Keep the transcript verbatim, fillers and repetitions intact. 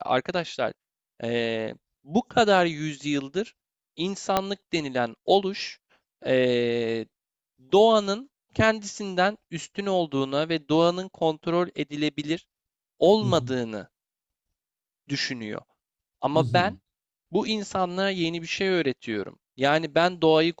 Arkadaşlar, eee, bu kadar yüzyıldır insanlık denilen oluş eee, doğanın kendisinden üstün olduğuna ve doğanın kontrol edilebilir Hı hı. olmadığını düşünüyor. Hı Ama hı. ben bu insanlara yeni bir şey öğretiyorum. Yani ben doğayı